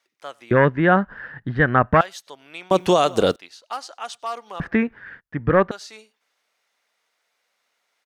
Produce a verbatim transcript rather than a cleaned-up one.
τα διόδια για να πάει στο μνήμα του άντρα της. Ας, ας πάρουμε αυτή την πρόταση